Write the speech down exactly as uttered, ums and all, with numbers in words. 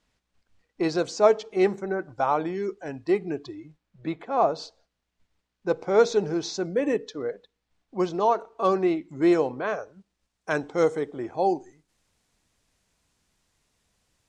is of such infinite value and dignity because the person who submitted to it was not only real man and perfectly holy,